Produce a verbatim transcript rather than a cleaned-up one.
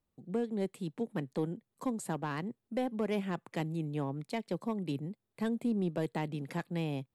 เบิกเนื้อที่ปลูกมันต้นของชาวบ้านแบบบ่ได้รับการยินยอมจากเจ้าของดินทั้งที่มีใบตาดินคักแน่